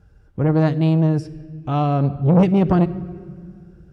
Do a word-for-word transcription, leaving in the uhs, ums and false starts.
whatever that name is, um, you hit me up on it.